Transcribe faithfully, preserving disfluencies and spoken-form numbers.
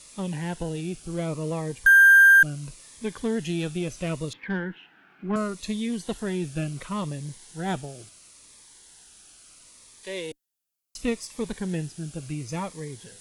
Unhappily, throughout a large land, the clergy of the established church were, to use the phrase then common, rabble. Day fixed for the commencement of these outrages.